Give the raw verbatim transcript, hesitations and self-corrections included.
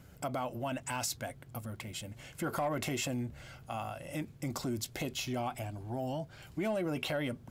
about one aspect of rotation. If your call rotation uh, in, includes pitch, yaw, and roll, we only really care,